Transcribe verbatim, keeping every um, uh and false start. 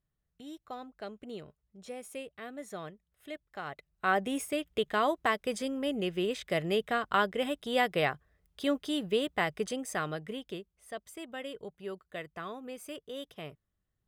E com कंपनियों, जैसे Amazon, Flipkart आदि से टिकाऊ पैकेजिंग में निवेश करने का आग्रह किया गया, क्योंकि वे पैकेजिंग सामग्री के सबसे बड़े उपयोगकर्ताओं में से एक हैं।